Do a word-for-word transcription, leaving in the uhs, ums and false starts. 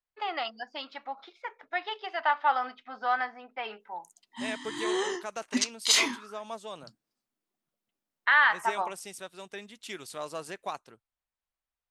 Entendendo, assim, tipo, o que que você por que que você tá falando, tipo, zonas em tempo? É, porque o cada treino você vai utilizar uma zona. Ah, tá bom. Exemplo, assim, você vai fazer um treino de tiro, você vai usar Z quatro.